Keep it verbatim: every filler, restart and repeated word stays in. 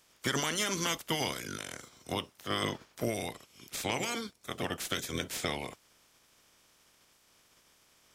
перманентно актуальная. Вот э, по словам, которые, кстати, написала